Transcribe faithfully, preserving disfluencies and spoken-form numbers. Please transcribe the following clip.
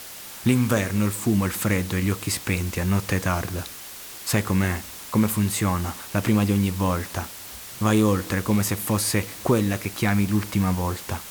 L'inverno, il fumo, il freddo e gli occhi spenti a notte tarda. Sai com'è? Come funziona? La prima di ogni volta. Vai oltre come se fosse quella che chiami l'ultima volta.